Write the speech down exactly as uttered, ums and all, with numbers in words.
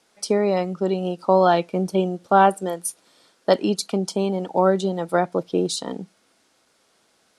Bacteria, including E. coli, contain plasmids that each contain an origin of replication.